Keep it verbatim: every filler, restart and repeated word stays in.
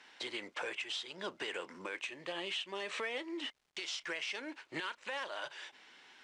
Did in purchasing a bit of merchandise, my friend? Discretion, not valor.